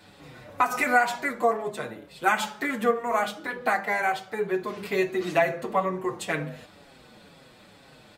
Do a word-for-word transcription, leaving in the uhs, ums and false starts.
আজকে রাষ্ট্রের কর্মচারী, রাষ্ট্রের জন্য রাষ্ট্রের টাকায় রাষ্ট্রের বেতন খেয়ে তিনি দায়িত্ব পালন করছেন।